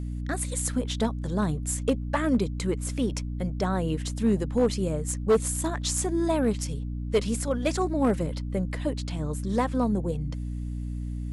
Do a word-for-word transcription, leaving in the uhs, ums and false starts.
As he switched up the lights, it bounded to its feet and dived through the portieres with such celerity that he saw little more of it than coattails level on the wind.